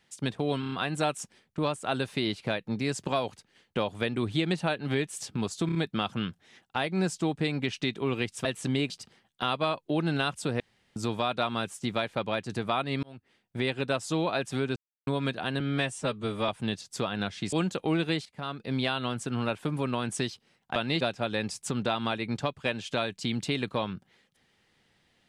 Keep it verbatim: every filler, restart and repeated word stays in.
mit hohem Einsatz, du hast alle Fähigkeiten, die es braucht. Doch wenn du hier mithalten willst, musst du mitmachen. Eigenes Doping gesteht Ulrich zwar als Mägd, aber ohne nachzuhelfen. So war damals die weit verbreitete Wahrnehmung. Wäre das so, als würde es nur mit einem Messer bewaffnet zu einer Schießerei. Und Ulrich kam im Jahr neunzehnhundertfünfundneunzig als Talent zum damaligen Top-Rennstall Team Telekom.